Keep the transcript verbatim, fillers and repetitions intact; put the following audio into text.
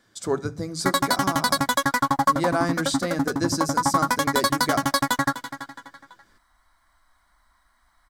It's toward the things of God. And yet I understand that this isn't something that you've got